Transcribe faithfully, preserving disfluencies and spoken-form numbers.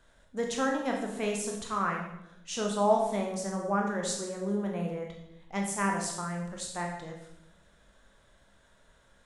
The turning of the face of time shows all things in a wondrously illuminated and satisfying perspective.